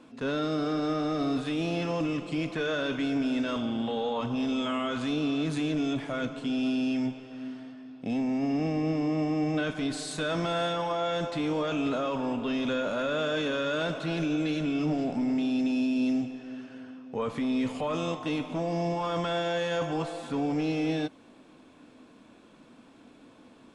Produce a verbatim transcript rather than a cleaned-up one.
تنزيل الكتاب من الله العزيز الحكيم إن في السماوات والأرض لآيات للمؤمنين وفي خلقكم وما يبث من